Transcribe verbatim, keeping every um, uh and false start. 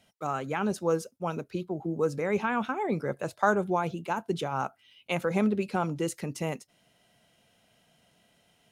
uh, Giannis was one of the people who was very high on hiring Griff. That's part of why he got the job. And for him to become discontent